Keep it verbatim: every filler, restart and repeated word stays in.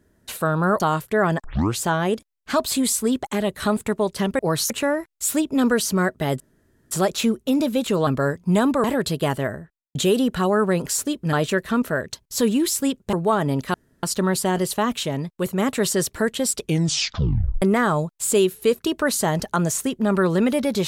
Firmer, softer on your side, helps you sleep at a comfortable temperature. Sleep Number smart beds let you individual number number better together. J D Power ranks Sleep Number your comfort, so you sleep better. One in customer satisfaction with mattresses purchased in store. And now, save fifty percent on the Sleep Number limited edition